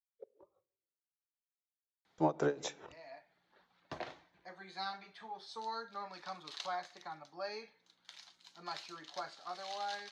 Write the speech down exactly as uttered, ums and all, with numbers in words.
Смотреть. Yeah. Every zombie tool sword normally comes with plastic on the blade, unless you request otherwise.